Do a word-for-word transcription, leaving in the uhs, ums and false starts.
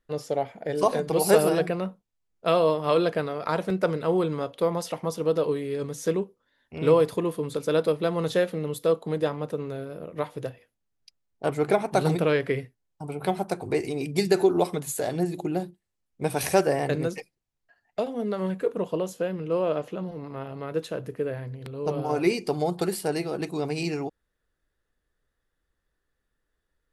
انا الصراحه صح، ال- بص متلاحظها هقول لك يعني. انا. اه اه هقول لك انا عارف انت من اول ما بتوع مسرح مصر بداوا يمثلوا، اللي هو امم. يدخلوا في مسلسلات وافلام، وانا شايف ان مستوى الكوميديا عامه آه، راح في داهيه. انا مش بتكلم حتى على ولا انت كوميديا، رايك ايه؟ انا مش بتكلم حتى كوميديا. يعني الجيل ده كله، احمد السقا، الناس دي كلها مفخده يعني من الناس، الآخر. اه انما كبروا خلاص، فاهم؟ اللي هو افلامهم ما ما عادتش قد كده يعني، اللي طب ما هو هو ليه؟ طب ما هو انتوا لسه ليكوا ليكوا جماهير.